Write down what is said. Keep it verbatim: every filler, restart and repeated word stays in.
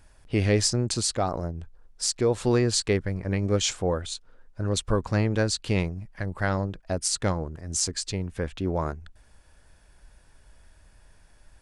He hastened to Scotland, skillfully escaping an English force, and was proclaimed as king and crowned at Scone in sixteen fifty-one.